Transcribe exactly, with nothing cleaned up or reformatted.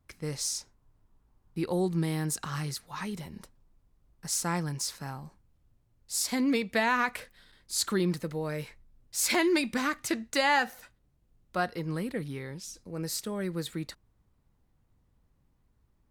This. The old man's eyes widened. A silence fell. "Send me back," screamed the boy. "Send me back to death." But in later years, when the story was retold,